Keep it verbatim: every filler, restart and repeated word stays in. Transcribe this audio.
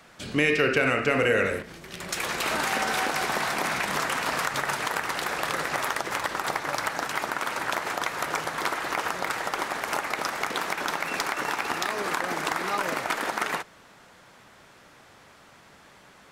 Major General Dermot Earley.